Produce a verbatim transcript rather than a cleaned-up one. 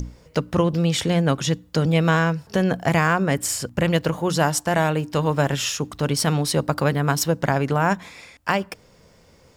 to prúd myšlienok, že to nemá ten rámec, pre mňa trochu zastaralý toho veršu, ktorý sa musí opakovať a má svoje pravidlá. Aj